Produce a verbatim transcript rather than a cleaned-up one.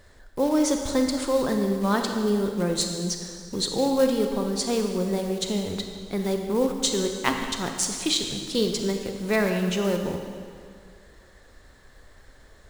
Always a plentiful and inviting meal at Rosamond's was already upon the table when they returned, and they brought to it appetites sufficiently keen to make it very enjoyable.